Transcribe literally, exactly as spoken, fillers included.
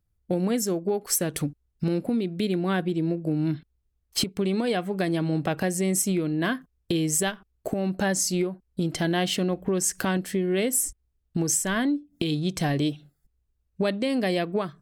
omwezi ogwokusatu mu nkumi bbiri mu abiri mu gumu. Kipulimo yavuganya mu mpaka z'ensi yonna eza Compasio International Cross Country Race mu San e Italy. Wadde nga yagwa